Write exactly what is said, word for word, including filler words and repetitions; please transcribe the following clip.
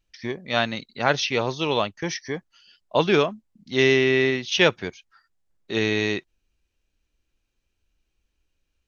köşkü, yani her şeye hazır olan köşkü alıyor, eee, şey yapıyor. Eee,